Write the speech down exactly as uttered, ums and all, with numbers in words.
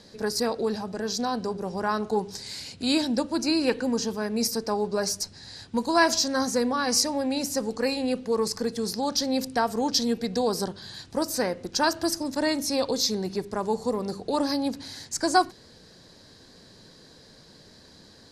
Працює Ольга Бережна. Доброго ранку. І до подій, якими живе місто та область. Миколаївщина займає сьоме місце в Україні по розкриттю злочинів та врученню підозр. Про це під час прес-конференції очільників правоохоронних органів сказав